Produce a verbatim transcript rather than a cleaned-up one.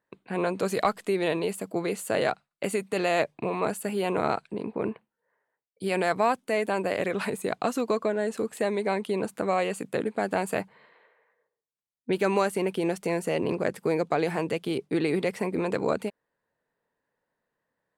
hän on tosi aktiivinen niissä kuvissa ja esittelee muun muassa hienoa, niin kuin, hienoja vaatteitaan tai erilaisia asukokonaisuuksia, mikä on kiinnostavaa. Ja sitten ylipäätään se, mikä mua siinä kiinnosti, on se, niin kuin, että kuinka paljon hän teki yli yhdeksänkymmentävuotiaana.